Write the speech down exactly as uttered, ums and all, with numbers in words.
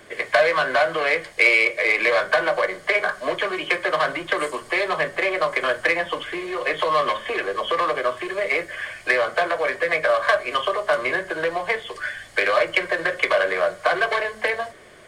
se está demandando es eh, eh, levantar la cuarentena. Muchos dirigentes nos han dicho lo que ustedes nos entreguen, aunque nos entreguen subsidio, eso no nos sirve. Nosotros lo que nos sirve es levantar la cuarentena y trabajar. Y nosotros también entendemos eso. Pero hay que entender que para levantar la cuarentena